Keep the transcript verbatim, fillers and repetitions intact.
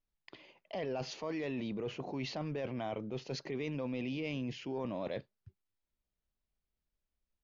Ella sfoglia il libro su cui san Bernardo sta scrivendo omelie in suo onore.